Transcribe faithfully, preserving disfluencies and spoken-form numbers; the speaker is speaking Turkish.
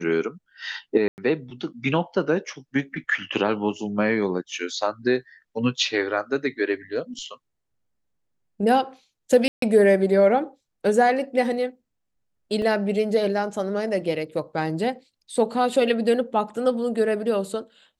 görüyorum. Eee, ve bu da bir noktada çok büyük bir kültürel bozulmaya yol açıyor. Sen de bunu çevrende de görebiliyor musun? Ya tabii ki görebiliyorum. Özellikle hani illa birinci elden tanımaya da gerek yok bence. Sokağa şöyle bir dönüp baktığında bunu görebiliyorsun.